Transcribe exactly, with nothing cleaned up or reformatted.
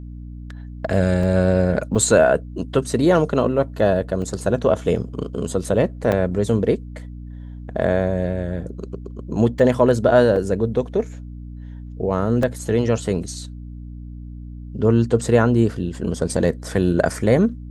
أه بص، التوب ثلاثة انا ممكن اقول لك آه، كمسلسلات وافلام. مسلسلات بريزون بريك، أه مود تاني خالص بقى ذا جود دكتور، وعندك سترينجر سينجز. دول التوب ثلاثة عندي في ال- في المسلسلات. في الافلام